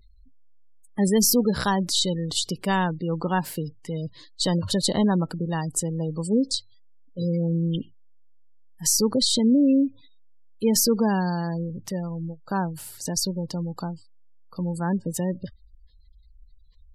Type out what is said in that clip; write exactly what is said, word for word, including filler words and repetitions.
אז זה סוג אחד של שתיקה ביוגרפית, שאני חושבת שאין לה מקבילה אצל ליבוביץ'. הסוג השני היא הסוג היותר מורכב, זה הסוג היותר מורכב, כמובן, וזה